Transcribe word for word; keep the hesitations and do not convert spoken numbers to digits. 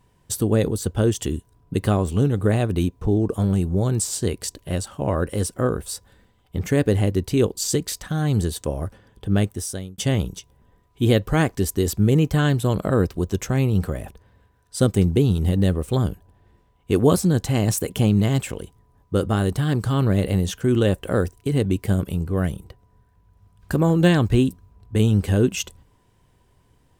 It's the way it was supposed to, because lunar gravity pulled only one-sixth as hard as Earth's. Intrepid had to tilt six times as far to make the same change. He had practiced this many times on Earth with the training craft, something Bean had never flown. It wasn't a task that came naturally, but by the time Conrad and his crew left Earth, it had become ingrained. "Come on down, Pete," Bean coached.